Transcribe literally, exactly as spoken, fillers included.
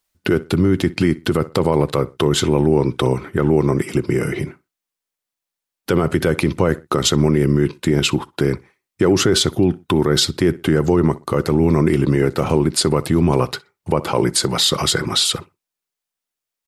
että myytit liittyvät tavalla tai toisella luontoon ja luonnonilmiöihin. Tämä pitääkin paikkansa monien myyttien suhteen, ja useissa kulttuureissa tiettyjä voimakkaita luonnonilmiöitä hallitsevat jumalat ovat hallitsevassa asemassa.